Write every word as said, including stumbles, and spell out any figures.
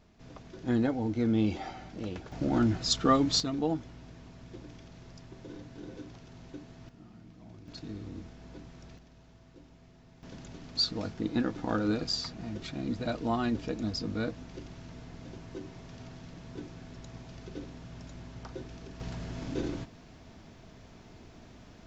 And it will give me a horn strobe symbol. I'm going to select the inner part of this and change that line thickness a bit.